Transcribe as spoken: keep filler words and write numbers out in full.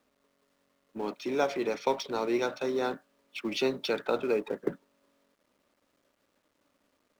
Mozilla Firefox nabigatzailean zuzen txertatu daiteke.